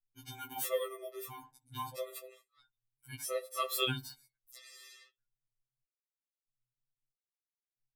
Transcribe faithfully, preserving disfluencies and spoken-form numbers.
frågan om ambition. ambition. Exakt, absolut.